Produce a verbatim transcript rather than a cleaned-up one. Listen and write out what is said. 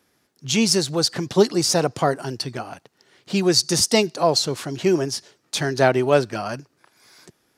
Jesus was completely set apart unto God. He was distinct also from humans. Turns out he was God.